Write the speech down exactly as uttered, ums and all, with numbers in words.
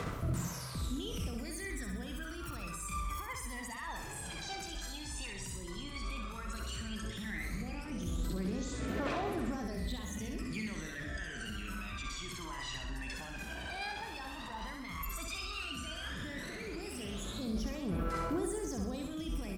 Meet the Wizards of Waverly Place. First, there's Alex. I can't take you seriously. You use big words like transparent. What are you, British? Her older brother, Justin. You know that I'm better than you at magic. She used to lash out and make fun of me. And her younger brother, Max. They're taking an exam. They're three wizards in training. Wizards of Waverly Place.